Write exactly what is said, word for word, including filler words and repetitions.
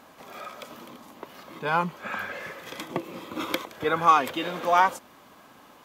Down. Get them high. Get in the glass.